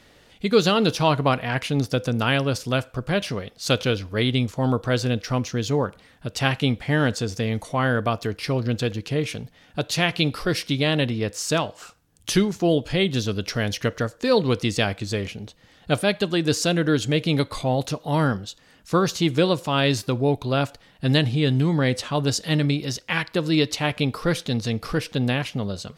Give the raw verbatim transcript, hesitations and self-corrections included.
He goes on to talk about actions that the nihilist left perpetuate, such as raiding former President Trump's resort, attacking parents as they inquire about their children's education, attacking Christianity itself. Two full pages of the transcript are filled with these accusations. Effectively, the senator is making a call to arms. First, he vilifies the woke left, and then he enumerates how this enemy is actively attacking Christians and Christian nationalism.